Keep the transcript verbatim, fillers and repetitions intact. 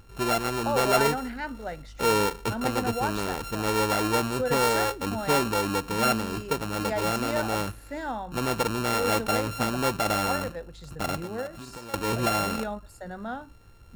jugando oh, dólares, I don't have blank streak. Eh, es como que se me, se me devaluó mucho el sueldo y lo que gano, ¿viste? Como lo que gano no me, no me termina alcanzando para, para lo que es la...